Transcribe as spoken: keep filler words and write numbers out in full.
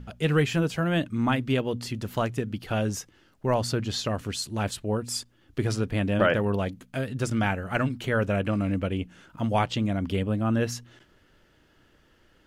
iteration of the tournament might be able to deflect it because we're also just star for live sports because of the pandemic right. that we're like, uh, it doesn't matter. I don't care that I don't know anybody. I'm watching and I'm gambling on this.